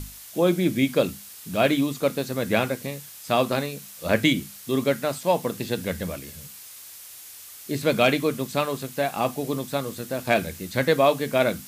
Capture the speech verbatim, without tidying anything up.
कोई भी व्हीकल गाड़ी यूज करते समय ध्यान रखें, सावधानी घटी दुर्घटना सौ प्रतिशत घटने वाली है। इसमें गाड़ी को नुकसान हो सकता है, आपको कोई नुकसान हो सकता है, ख्याल रखिए। छठे भाव के कारक